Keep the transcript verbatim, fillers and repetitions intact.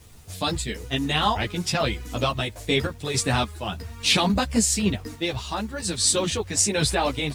Fun too. And now I can tell you about my favorite place to have fun, Chumba Casino. They have hundreds of social casino style games